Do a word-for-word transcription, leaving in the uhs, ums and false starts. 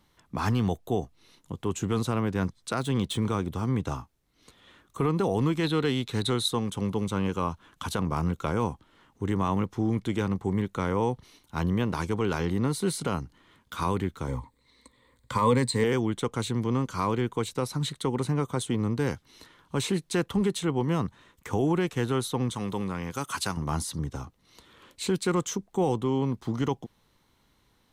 많이 먹고 또 주변 사람에 대한 짜증이 증가하기도 합니다. 그런데 어느 계절에 이 계절성 정동장애가 가장 많을까요? 우리 마음을 부흥뜨게 하는 봄일까요? 아니면 낙엽을 날리는 쓸쓸한 가을일까요? 가을에 재해에 울적하신 분은 가을일 것이다 상식적으로 생각할 수 있는데 실제 통계치를 보면 겨울의 계절성 정동장애가 가장 많습니다. 실제로 춥고 어두운 북유럽